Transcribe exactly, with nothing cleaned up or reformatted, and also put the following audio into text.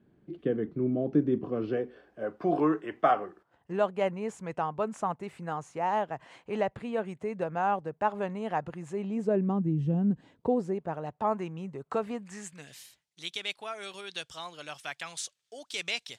Qu'avec nous, monter des projets pour eux et par eux. L'organisme est en bonne santé financière et la priorité demeure de parvenir à briser l'isolement des jeunes causé par la pandémie de covid dix-neuf. Les Québécois heureux de prendre leurs vacances au Québec